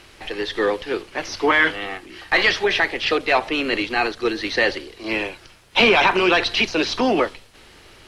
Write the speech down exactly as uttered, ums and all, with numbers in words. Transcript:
after this girl, too. That's square. Yeah. I just wish I could show Delphine that he's not as good as he says he is. Yeah. Hey, I happen to know he likes cheats on his schoolwork.